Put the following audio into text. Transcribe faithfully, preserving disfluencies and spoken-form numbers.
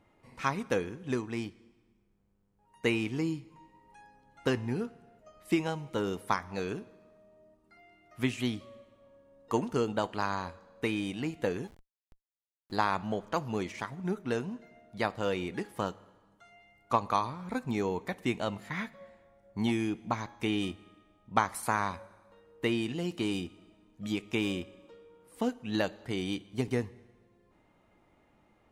Thái tử Lưu Ly. Tỳ ly, tên nước, phiên âm từ Phạn ngữ. Viri cũng thường đọc là Tỳ Ly Tử, là một trong mười sáu nước lớn vào thời Đức Phật. Còn có rất nhiều cách phiên âm khác như Bạc Kỳ, Bạc Xà, Tỳ Lê Kỳ, Việt Kỳ, Phất Lật Thị, vân vân.